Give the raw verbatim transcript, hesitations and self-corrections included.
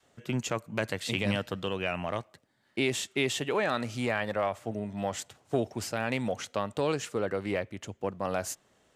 csak betegség Igen. miatt a dolog elmaradt. És, és egy olyan hiányra fogunk most fókuszálni mostantól, és főleg a vé i pé csoportban lesz